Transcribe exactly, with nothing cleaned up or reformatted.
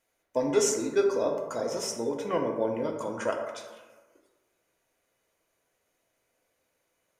Bundesliga club Kaiserslautern on a one-year contract.